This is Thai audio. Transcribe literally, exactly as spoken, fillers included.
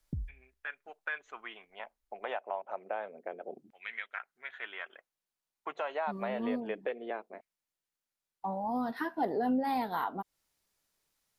เป็นเต้นพวกเต้นสวิงเงี้ยผมก็อยากลองทำได้เหมือนกันแต่ผมผมไม่มีโอกาสไม่เคยเรียนเลยคุณจอยยากไหมเรียนเรียนเต้นนี่ยากไหมอ๋อถ้าเกิดเริ่มแรกอ่ะ